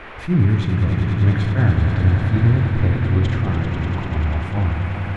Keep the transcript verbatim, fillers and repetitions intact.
A few years ago, an experiment in a field of pigs was tried on a Cornwall farm.